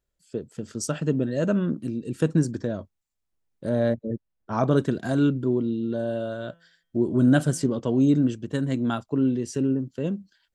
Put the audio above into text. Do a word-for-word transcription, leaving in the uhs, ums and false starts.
في في, في صحة البني آدم ال- الفتنس بتاعه. آه، عضلة القلب وال والنفس يبقى طويل، مش بتنهج مع كل سلم، فاهم؟